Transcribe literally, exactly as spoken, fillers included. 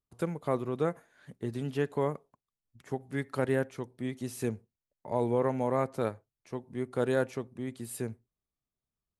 Baktım mı kadroda Edin Dzeko çok büyük kariyer, çok büyük isim. Alvaro Morata çok büyük kariyer, çok büyük isim.